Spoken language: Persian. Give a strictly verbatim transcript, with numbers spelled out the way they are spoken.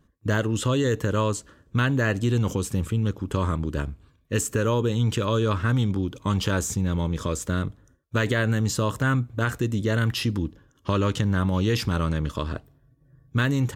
در روزهای اعتراض من درگیر نخستین فیلم کوتاهم بودم. اضطراب این که آیا همین بود آنچه از سینما می‌خواستم؟ و اگر نمی‌ساختم بخت دیگرم چی بود حالا که نمایش مرا نمی‌خواهد؟ من این